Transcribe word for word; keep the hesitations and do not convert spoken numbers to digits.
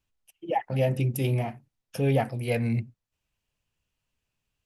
ที่อยากเรียนจริงๆอ่ะคืออยากเรียน